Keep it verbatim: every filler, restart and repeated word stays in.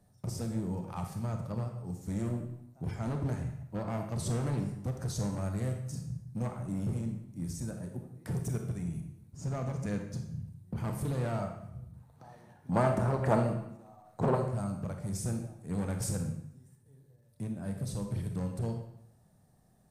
asagii oo caafimaad qaba oo fiyow waxaan ognahay oo aan qarsoonayn dadka Soomaaliyeed nooc ay yihiin iyo sida ay u kartida badan yihiin sidaa darteed waxaan filayaa maanta halkan kulankan barakaysan ee wanaagsan in ay ka soo bixi doonto